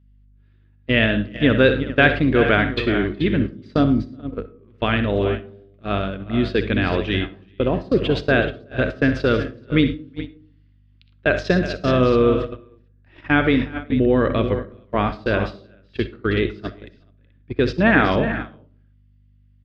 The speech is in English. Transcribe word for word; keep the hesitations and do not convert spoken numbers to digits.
And, you know, that, that can go back to even some vinyl uh, music analogy, but also just that, that sense of, I mean, that sense of having more of a process to create something. Because now,